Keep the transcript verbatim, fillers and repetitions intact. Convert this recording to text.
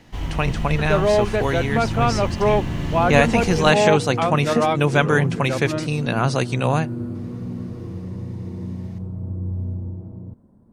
twenty twenty now, so four years. Yeah, I think his last show was like November in twenty fifteen, and I was like, you know what?